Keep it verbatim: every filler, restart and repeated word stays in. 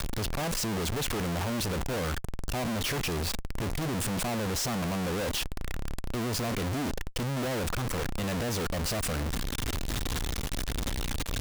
His prophecy was whispered in the homes of the poor, taught in the churches, repeated from father to son among the rich. It was like a deep, hidden well of comfort in a desert of suffering.